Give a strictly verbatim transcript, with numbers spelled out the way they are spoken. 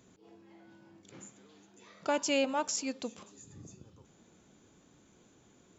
катя и макс ютуб